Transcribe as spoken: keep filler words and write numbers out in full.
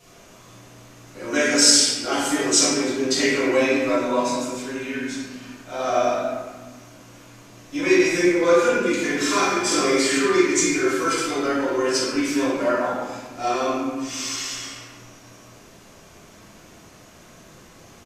It'll make us not feel that something's been taken away by the loss of the three years. Uh, you may be thinking, well, it couldn't be concocted so surely it's either a first fill barrel or it's a refill barrel. Um,